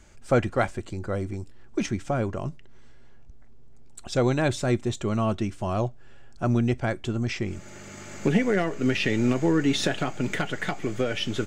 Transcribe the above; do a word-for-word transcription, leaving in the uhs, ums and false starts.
photographic engraving, which we failed on. So we'll now save this to an R D file and we'll nip out to the machine. Well, here we are at the machine, and I've already set up and cut a couple of versions of